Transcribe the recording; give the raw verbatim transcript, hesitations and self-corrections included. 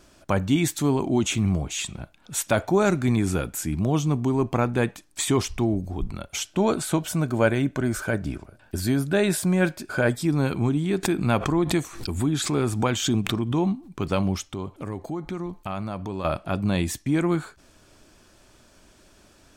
подействовало очень мощно. С такой организацией можно было продать все, что угодно, что, собственно говоря, и происходило. «Звезда и смерть» Хоакина Мурриеты, напротив, вышла с большим трудом, потому что рок-оперу, а она была одна из первых,